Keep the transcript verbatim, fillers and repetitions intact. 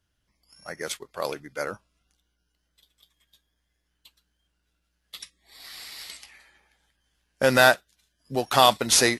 I guess would probably be better. And that will compensate